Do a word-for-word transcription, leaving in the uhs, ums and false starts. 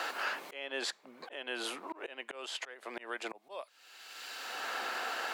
and is and is and it goes straight from the original book.